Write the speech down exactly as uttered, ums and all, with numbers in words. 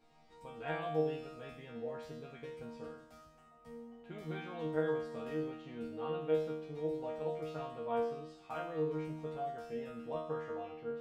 but now believe it may be a more significant concern. Two visual impairment studies, which use non-invasive tools like ultrasound devices, high-resolution photography, and blood pressure monitors,